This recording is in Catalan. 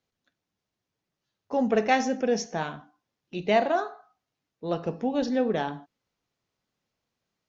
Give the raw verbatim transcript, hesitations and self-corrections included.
Compra casa per estar, i terra, la que pugues llaurar.